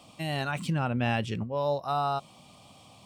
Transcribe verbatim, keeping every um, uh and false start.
And I cannot imagine. Well, uh,